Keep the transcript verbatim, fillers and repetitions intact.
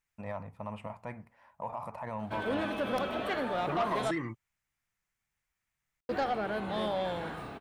يعني فانا مش محتاج اروح اخد حاجه من بره. 오늘부터 그런 탑재는 거야. والله العظيم. 보다가 말하는데. 어.